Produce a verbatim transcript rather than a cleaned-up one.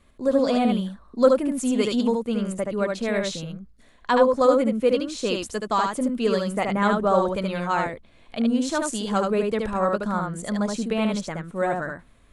Little Annie, look and see the evil things that you are cherishing. I will clothe in fitting shapes the thoughts and feelings that now dwell within your heart, and you shall see how great their power becomes unless you banish them forever.